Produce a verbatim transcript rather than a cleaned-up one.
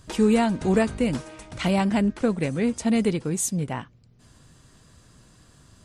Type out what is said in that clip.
교양, 오락 등 다양한 프로그램을 전해드리고 있습니다.